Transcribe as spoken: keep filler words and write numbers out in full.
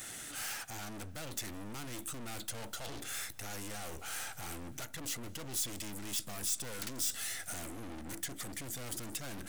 and the belting Mani Kuna Tokol Tayao, and that comes from a double C D released by Stearns uh, from two thousand ten.